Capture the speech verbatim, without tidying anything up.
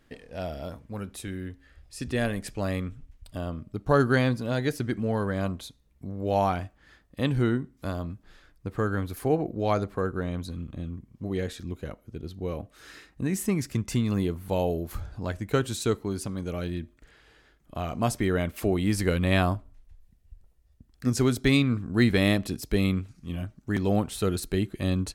uh, wanted to sit down and explain um, the programs, and I guess a bit more around why and who um, the programs are for, but why the programs and, and what we actually look at with it as well. And these things continually evolve. Like the Coaches Circle is something that I did, uh, must be around four years ago now. And so it's been revamped, it's been, you know, relaunched, so to speak. And